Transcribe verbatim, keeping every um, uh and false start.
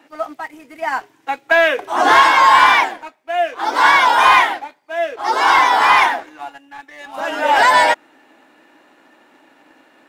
empat Hijriah. Takbir. Allah. Takbir. Allah. Takbir. Allah. Sallu ala Nabi Muhammad.